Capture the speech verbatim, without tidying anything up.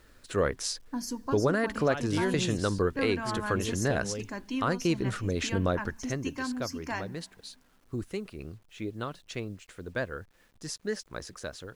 Strikes. But when I had collected a sufficient number of eggs to furnish a nest, I gave information of my pretended discovery to my mistress, who, thinking she had not changed for the better, dismissed my successor